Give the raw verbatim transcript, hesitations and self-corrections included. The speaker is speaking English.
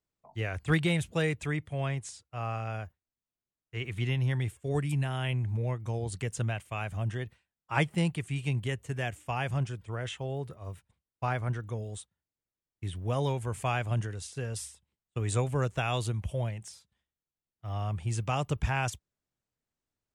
Yeah, three games played, three points. Uh, if you didn't hear me, forty-nine more goals gets him at five hundred. I think if he can get to that five hundred threshold of five hundred goals, he's well over five hundred assists, so he's over one thousand points. Um, he's about to pass